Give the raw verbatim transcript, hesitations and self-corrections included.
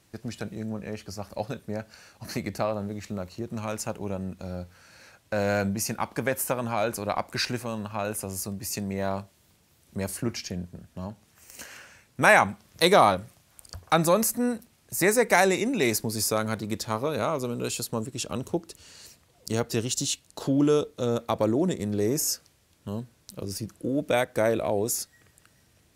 Hat mich dann irgendwann ehrlich gesagt auch nicht mehr, ob die Gitarre dann wirklich einen lackierten Hals hat oder einen äh, äh, ein bisschen abgewetzteren Hals oder abgeschliffenen Hals, dass es so ein bisschen mehr, mehr flutscht hinten. Ne? Naja, egal. Ansonsten sehr, sehr geile Inlays, muss ich sagen, hat die Gitarre. Ja, also wenn ihr euch das mal wirklich anguckt, ihr habt hier richtig coole äh, Abalone-Inlays. Ne? Also sieht obergeil aus.